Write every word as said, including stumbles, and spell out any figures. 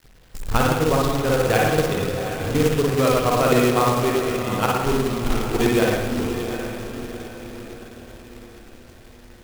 হাজিপুর বাসিন্দারা জানিয়েছেন, বৃহস্পতিবার সকালে পাম্পের একটি নাট্য পড়ে যায়।